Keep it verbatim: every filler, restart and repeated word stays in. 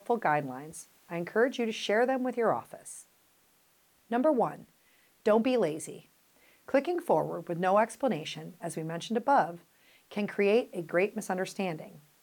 guidelines, I encourage you to share them with your office. Number one, don't be lazy. Clicking forward with no explanation, as we mentioned above, can create a great misunderstanding.